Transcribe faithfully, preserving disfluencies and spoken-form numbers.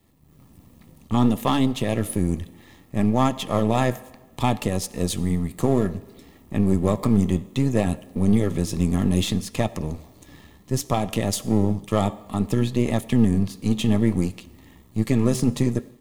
on the Find Chatter Food and watch our live podcast as we record, and we welcome you to do that when you're visiting our nation's capital. This podcast will drop on Thursday afternoons each and every week. You can listen to the